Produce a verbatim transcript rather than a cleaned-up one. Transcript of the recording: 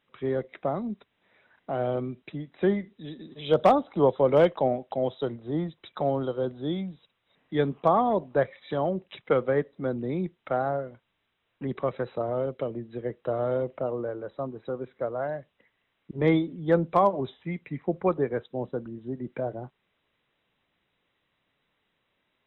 préoccupante. Euh, puis, tu sais, je pense qu'il va falloir qu'on, qu'on se le dise puis qu'on le redise. Il y a une part d'actions qui peuvent être menées par les professeurs, par les directeurs, par le, le centre de services scolaires. Mais il y a une part aussi, puis il ne faut pas déresponsabiliser les parents.